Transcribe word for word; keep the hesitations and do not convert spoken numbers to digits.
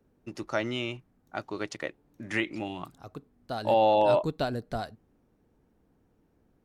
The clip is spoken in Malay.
untuk Kanye, aku akan cakap Drake more. Aku tak let, oh. aku tak letak